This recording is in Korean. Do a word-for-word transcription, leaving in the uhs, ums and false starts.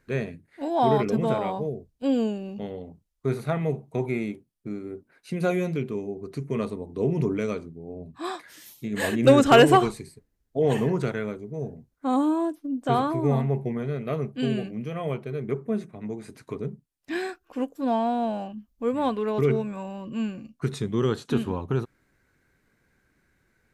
우와, 노래를 너무 대박. 잘하고 응. 어 그래서 사람 거기 그 심사위원들도 그 듣고 나서 막 너무 놀래가지고 이게 막 너무 있는 그런 걸 볼 잘해서? 수 있어요. 어 너무 잘해가지고 아, 그래서 진짜? 그거 한번 보면은 나는 그거 막 응. 운전하고 할 때는 몇 번씩 반복해서 듣거든. 그렇구나. 얼마나 음. 노래가 그럴 좋으면, 응. 그렇지 노래가 진짜 응. 좋아. 그래서